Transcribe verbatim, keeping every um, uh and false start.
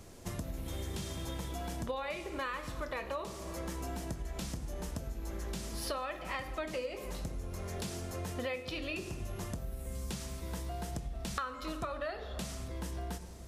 boiled mashed potato, salt as per taste, red chili, amchur powder,